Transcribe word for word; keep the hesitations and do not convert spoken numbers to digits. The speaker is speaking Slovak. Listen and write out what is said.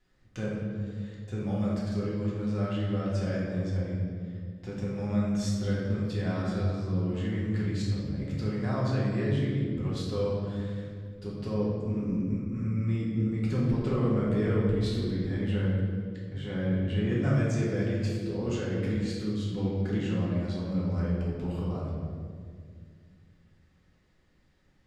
Ten ten moment, ktorý môžeme zažívať aj dnes, hej. To je ten moment stretnutia sa so živým Kristom, hej, ktorý naozaj je živý. Prosto toto my, my k tomu potrebujeme vierou pristúpiť, hej, že, že, že jedna vec je veriť v to, že Kristus bol ukrižovaný a zomrel a je bol pochovaný.